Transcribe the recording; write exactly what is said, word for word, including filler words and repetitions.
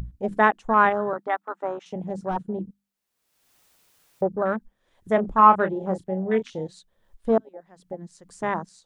If that trial or deprivation has left me nobler, then poverty has been riches, failure has been a success.